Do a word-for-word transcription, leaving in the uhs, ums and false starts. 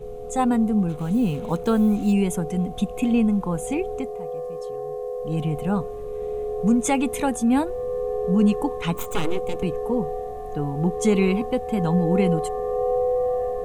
짜 만든 물건이 어떤 이유에서든 비틀리는 것을 뜻하게 되죠. 예를 들어 문짝이 틀어지면 문이 꼭 닫히지 않을 때도 있고, 또 목재를 햇볕에 너무 오래 노출